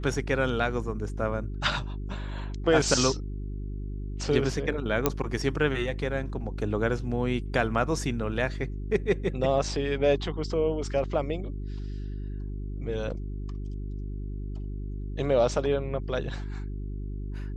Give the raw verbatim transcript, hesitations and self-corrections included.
pensé que eran lagos donde estaban. Pues... Lo... Sí, yo pensé sí. que eran lagos porque siempre veía que eran como que lugares muy calmados sin oleaje. No, sí, de hecho justo voy a buscar flamingo. Mira. Y me va a salir en una playa.